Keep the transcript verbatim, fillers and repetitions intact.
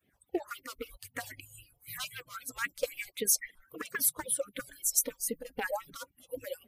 Corre também o que está ali, regras, maquiagens, como é que as construtoras estão se preparando para o melhor.